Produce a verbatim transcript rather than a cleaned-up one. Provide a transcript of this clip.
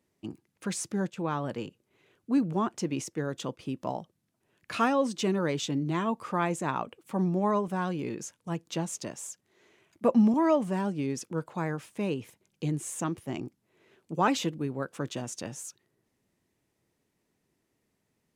for spirituality. We want to be spiritual people. Kyle's generation now cries out for moral values like justice. But moral values require faith in something. Why should we work for justice?